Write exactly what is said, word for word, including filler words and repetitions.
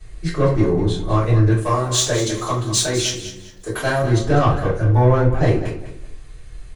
These globules are in an advanced stage of condensation. The cloud is darker and more opaque.